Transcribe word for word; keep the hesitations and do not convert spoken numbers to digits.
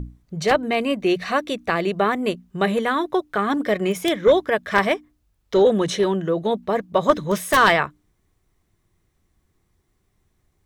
जब मैंने देखा कि तालिबान ने महिलाओं को काम करने से रोक रखा है, तो मुझे उन लोगों पर बहुत गुस्सा आया।